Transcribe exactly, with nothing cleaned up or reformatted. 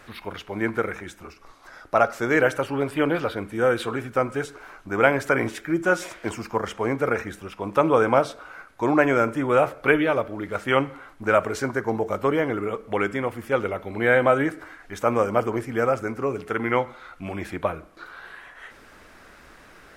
sus correspondientes registros. Para acceder a estas subvenciones, las entidades solicitantes deberán estar inscritas en sus correspondientes registros, contando además con un año de antigüedad previa a la publicación de la presente convocatoria en el Boletín Oficial de la Comunidad de Madrid, estando además domiciliadas dentro del término municipal.